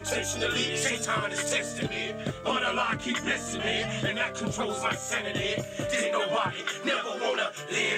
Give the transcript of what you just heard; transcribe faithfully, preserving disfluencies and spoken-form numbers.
Chasing the lead, Satan is testing me, but Allah keep blessing me, and that controls my sanity. Didn't nobody never wanna live.